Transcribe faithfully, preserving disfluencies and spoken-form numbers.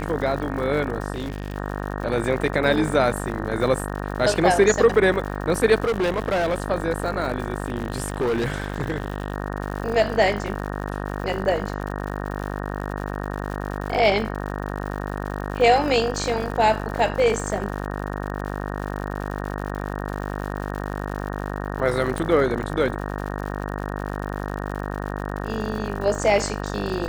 advogado humano, assim, elas iam ter que analisar, assim, mas elas, acho que não seria problema, não seria problema pra elas fazer essa análise, assim, de escolha. Verdade, verdade. É, realmente um papo cabeça. Mas é muito doido, é muito doido. E você acha que